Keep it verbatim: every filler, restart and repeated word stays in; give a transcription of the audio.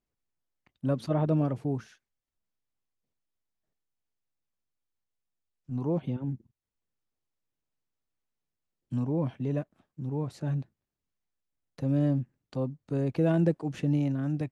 لا بصراحة ده معرفوش. نروح يا عم. نروح ليه لأ. نروح سهل. تمام. طب كده عندك اوبشنين. عندك